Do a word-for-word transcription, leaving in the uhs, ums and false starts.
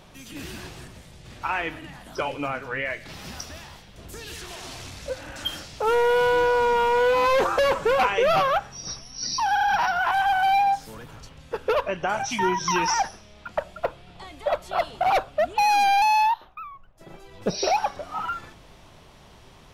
I don't know how to react. I... Adachi was just... Adachi!